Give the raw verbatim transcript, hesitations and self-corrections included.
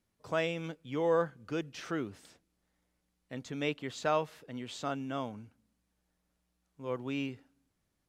claim your good truth and to make yourself and your Son known. Lord, we